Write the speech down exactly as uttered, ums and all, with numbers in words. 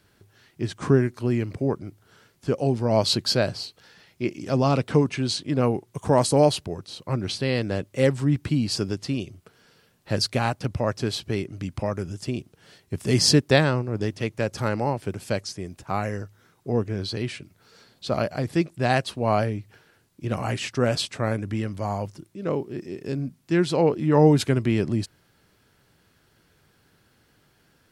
is critically important to overall success. It, a lot of coaches, you know, across all sports understand that every piece of the team has got to participate and be part of the team. If they sit down or they take that time off, it affects the entire organization. So I, I think that's why, you know, I stress trying to be involved, you know, and there's all, you're always going to be at least